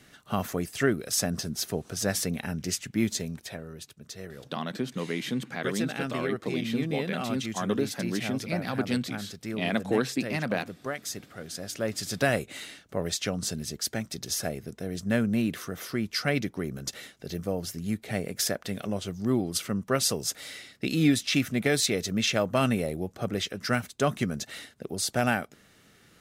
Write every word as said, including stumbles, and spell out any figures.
halfway through a sentence for possessing and distributing terrorist material. Donatus, Novatians, Patarines, Cathari, Paulicians, Waldensians, Arnoldists, Henricians, and Albigenses, and of course the Anabat. The Brexit process later today. Boris Johnson is expected to say that there is no need for a free trade agreement that involves the U K accepting a lot of rules from Brussels. The E U's chief negotiator, Michel Barnier, will publish a draft document that will spell out